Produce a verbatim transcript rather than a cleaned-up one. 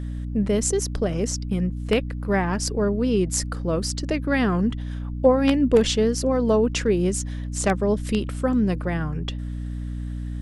This is placed in thick grass or weeds close to the ground, or in bushes or low trees several feet from the ground.